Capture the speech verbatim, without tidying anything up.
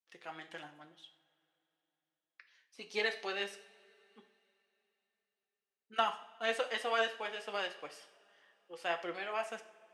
prácticamente en las manos. Si quieres puedes... No, eso, eso va después, eso va después. O sea, primero vas a